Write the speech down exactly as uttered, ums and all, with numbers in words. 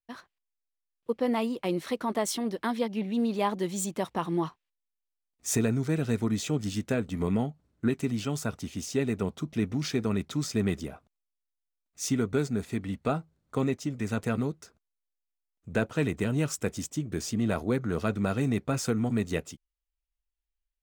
OpenAI a une fréquentation de un virgule huit milliard de visiteurs par mois. C'est la nouvelle révolution digitale du moment, l'intelligence artificielle est dans toutes les bouches et dans les tous les médias. Si le buzz ne faiblit pas, qu'en est-il des internautes ? D'après les dernières statistiques de SimilarWeb, le raz-de-marée n'est pas seulement médiatique.